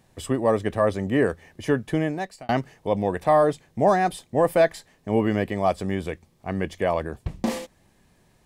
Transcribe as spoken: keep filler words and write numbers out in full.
Sweetwater's Guitars and Gear. Be sure to tune in next time. We'll have more guitars, more amps, more effects, and we'll be making lots of music. I'm Mitch Gallagher.